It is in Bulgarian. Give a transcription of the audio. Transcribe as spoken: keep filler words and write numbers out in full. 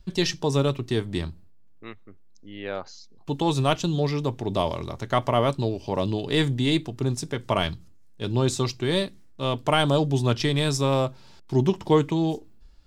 те ще пазарят от Еф Би Ем. Mm-hmm. Ясно. По този начин можеш да продаваш. Да. Така правят много хора. Но Еф Би Ей по принцип е Prime. Едно и също е. Prime е обозначение за продукт, който